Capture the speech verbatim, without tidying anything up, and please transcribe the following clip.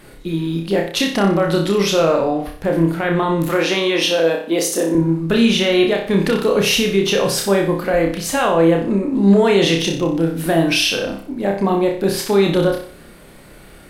I jak czytam bardzo dużo o pewnym kraju, mam wrażenie, że jestem bliżej, jakbym tylko o siebie czy o swojego kraju pisała. Ja, moje życie byłoby węższe. Jak mam jakby swoje dodatki